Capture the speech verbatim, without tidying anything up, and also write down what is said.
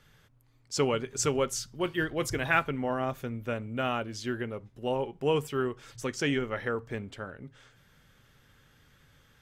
So what? So what's what you're what's going to happen more often than not is you're going to blow blow through. It's like, say you have a hairpin turn.